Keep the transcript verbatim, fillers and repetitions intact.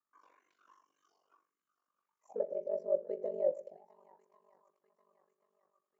Смотреть развод по-итальянски.